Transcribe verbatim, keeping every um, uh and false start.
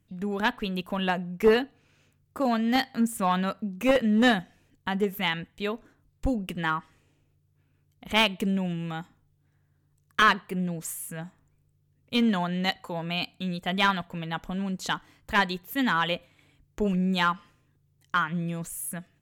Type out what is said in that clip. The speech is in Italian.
dura, quindi con la G, con un suono G-N, ad esempio pugna, regnum, agnus, e non come in italiano, come la pronuncia tradizionale, pugna, agnus.